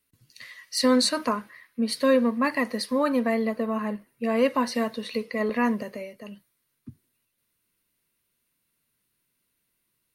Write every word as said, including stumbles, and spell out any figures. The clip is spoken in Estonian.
See on sõda, mis toimub mägedes mooniväljade vahel ja ebaseaduslikel rändeteedel.